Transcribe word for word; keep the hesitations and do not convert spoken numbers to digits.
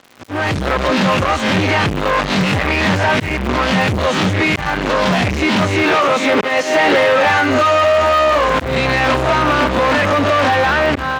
Nuestro mundo brillando, te miras al ritmo lento suspirando, éxitos y logros siempre celebrando. Dinero, fama, poder controla el alma,